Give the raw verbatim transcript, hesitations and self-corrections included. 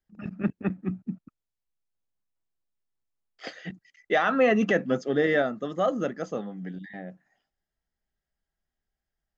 يا عم هي دي كانت مسؤولية؟ انت بتهزر قسما بالله.